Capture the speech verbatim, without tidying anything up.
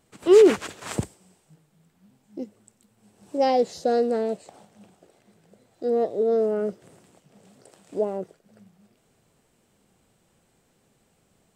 Mmm. That is so nice. Wow.